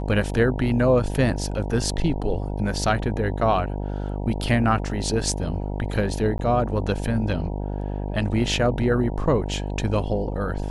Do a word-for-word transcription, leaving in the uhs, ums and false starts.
But if there be no offense of this people in the sight of their God, we cannot resist them, because their God will defend them, and we shall be a reproach to the whole earth.